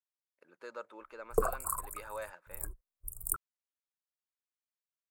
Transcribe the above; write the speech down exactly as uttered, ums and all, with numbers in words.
اللي تقدر تقول كده مثلا اللي بيهواها، فاهم؟